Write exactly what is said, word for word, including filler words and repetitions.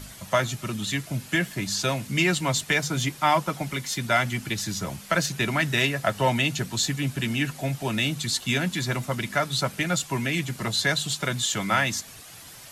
capaz de produzir com perfeição mesmo as peças de alta complexidade e precisão. Para se ter uma ideia, atualmente é possível imprimir componentes que antes eram fabricados apenas por meio de processos tradicionais